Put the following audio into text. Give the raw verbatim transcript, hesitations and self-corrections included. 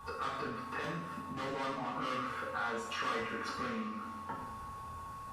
The fact that no one on Earth has tried to explain